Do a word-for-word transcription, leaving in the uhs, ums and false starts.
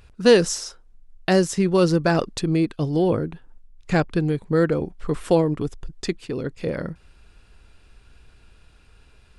This, as he was about to meet a lord, Captain McMurdo performed with particular care.